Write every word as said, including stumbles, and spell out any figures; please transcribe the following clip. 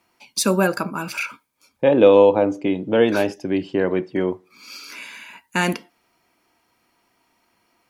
So welcome, Alvaro. Hello, Hanski. Very nice to be here with you. And